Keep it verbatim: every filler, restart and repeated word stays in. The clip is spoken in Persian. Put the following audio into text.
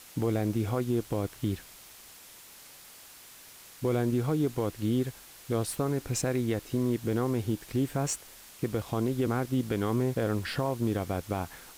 بلندی‌های بادگیر. بلندی‌های بادگیر داستان پسر یتیمی به نام هیتکلیف است که به خانه مردی به نام ارنشاو می رود و